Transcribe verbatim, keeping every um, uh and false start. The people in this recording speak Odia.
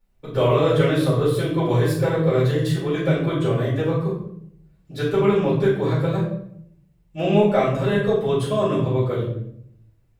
ଦଳର ଜଣେ ସଦସ୍ୟଙ୍କୁ ବହିଷ୍କାର କରାଯାଇଛି ବୋଲି ତାଙ୍କୁ ଜଣାଇଦେବାକୁ ଯେତେବେଳେ ମୋତେ କୁହାଗଲା, ମୁଁ ମୋ କାନ୍ଧରେ ଏକ ବୋଝ ଅନୁଭବ କଲି।